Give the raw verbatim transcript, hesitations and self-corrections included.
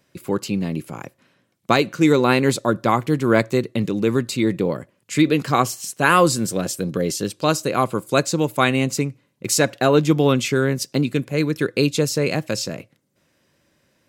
fourteen ninety-five. Bite Clear aligners are doctor-directed and delivered to your door. Treatment costs thousands less than braces, plus they offer flexible financing, accept eligible insurance, and you can pay with your H S A F S A.